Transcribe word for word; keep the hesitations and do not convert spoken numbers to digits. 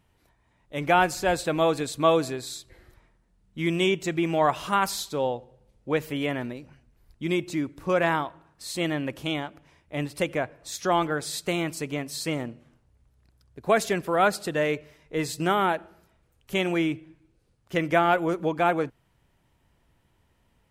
And God says to Moses, Moses, you need to be more hostile with the enemy. You need to put out sin in the camp and to take a stronger stance against sin. The question for us today is not, can we, can God, will God with